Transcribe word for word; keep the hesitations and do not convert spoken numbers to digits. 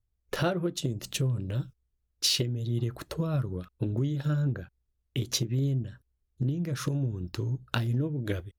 tihariho kintu kyona kishemereire kutwarwa ngu ihanga, ekibiina ningashi omuntu aine obugabe